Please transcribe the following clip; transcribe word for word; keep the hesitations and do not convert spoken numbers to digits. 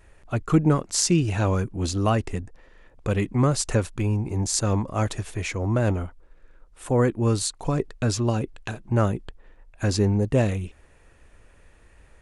I could not see how it was lighted, but it must have been in some artificial manner, for it was quite as light at night as in the day.